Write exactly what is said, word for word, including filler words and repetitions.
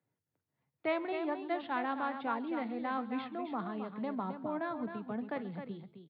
તેમણે યજ્ઞશાળામાં ચાલી રહેલા વિષ્ણુ મહાયજ્ઞમાં પૂર્ણાહુતિ પણ કરી હતી.